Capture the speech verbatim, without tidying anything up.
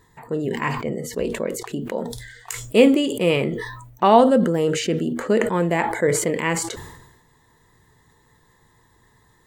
when you act in this way towards people. In the end, all the blame should be put on that person as to